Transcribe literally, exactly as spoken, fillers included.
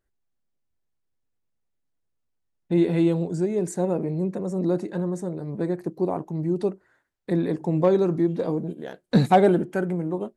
هي هي مؤذيه لسبب ان انت مثلا دلوقتي، انا مثلا لما باجي اكتب كود على الكمبيوتر، ال- الكومبايلر بيبدا، او ال- يعني الحاجه اللي بتترجم اللغه